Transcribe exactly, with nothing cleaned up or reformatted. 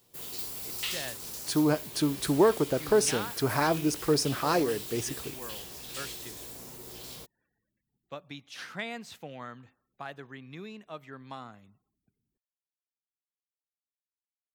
to, to, to work with that person, to have this person hired, basically. Verse two. But be transformed by the renewing of your mind,